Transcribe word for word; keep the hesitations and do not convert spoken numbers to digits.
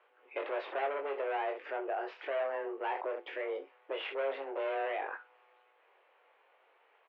It was probably derived from the Australian blackwood tree, which grows in the area.